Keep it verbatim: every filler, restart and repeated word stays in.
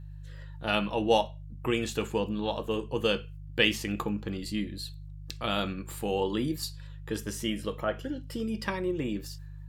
um, are what Green Stuff World and a lot of the other basing companies use um, for leaves, because the seeds look like little teeny tiny leaves.